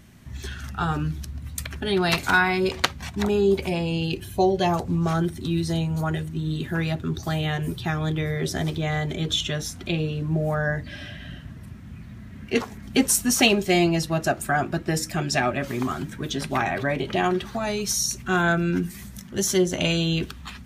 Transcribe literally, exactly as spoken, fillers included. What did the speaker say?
Um, but anyway, I made a fold out month using one of the Hurry Up and Plan calendars, and again, it's just a more, it, it's the same thing as what's up front, but this comes out every month, which is why I write it down twice. Um, this is a